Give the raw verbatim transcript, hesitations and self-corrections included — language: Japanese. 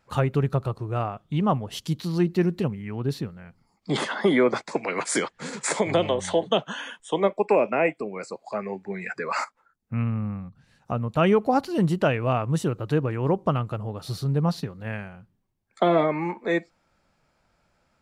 買い取り価格が今も引き続いてるっていうのも異様ですよね。いや、異様だと思いますよ。そんなの、うん、そんな、そんなことはないと思いますよ、他の分野では。うん。あの、太陽光発電自体は、むしろ例えばヨーロッパなんかの方が進んでますよね。ああ、えっ